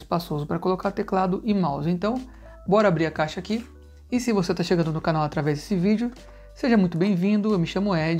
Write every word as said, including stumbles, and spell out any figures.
espaçoso para colocar teclado e mouse. Então, bora abrir a caixa aqui. E se você está chegando no canal através desse vídeo, seja muito bem-vindo, eu me chamo Ed